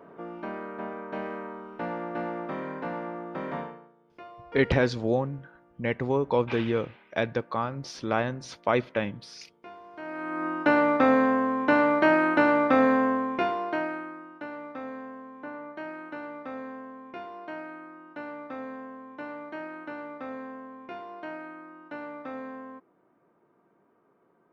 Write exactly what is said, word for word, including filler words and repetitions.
It has won Network of the Year at the Cannes Lions five times.